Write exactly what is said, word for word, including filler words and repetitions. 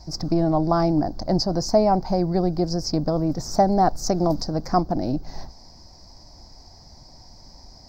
It's to be in alignment. And so the Say on Pay really gives us the ability to send that signal to the company.